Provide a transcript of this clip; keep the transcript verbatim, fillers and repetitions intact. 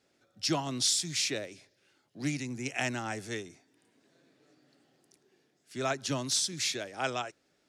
John Suchet reading the N I V. If you like John Suchet, I like